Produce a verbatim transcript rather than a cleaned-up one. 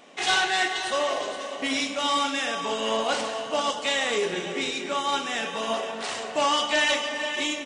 تو بیگانه بود با غیر بیگانه بود با غیر این